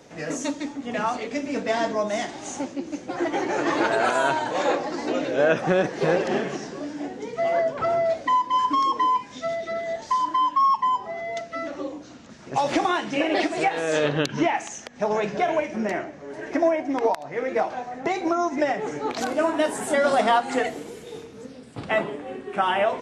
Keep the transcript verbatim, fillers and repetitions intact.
This, you know, it could be a bad romance. Oh, come on, Danny, come on. Yes, yes. Hillary, get away from there. Come away from the wall. Here we go. Big movement. And you don't necessarily have to. And Kyle.